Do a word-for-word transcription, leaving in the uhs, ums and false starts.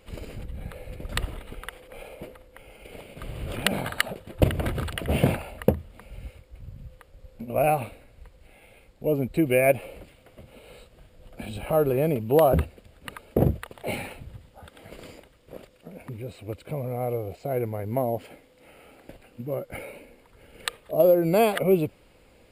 Well, wasn't too bad. There's hardly any blood. Just what's coming out of the side of my mouth. But other than that, it was a